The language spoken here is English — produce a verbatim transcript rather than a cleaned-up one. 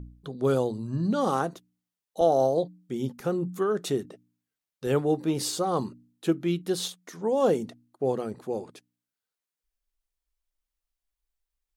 will not all be converted. There will be some to be destroyed, quote unquote.